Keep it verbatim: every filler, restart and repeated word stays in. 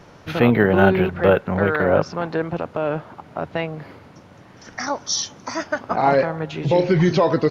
finger in Audra's butt and wake her up. Someone didn't put up a, a thing. Ouch. Alright, both of you talk at the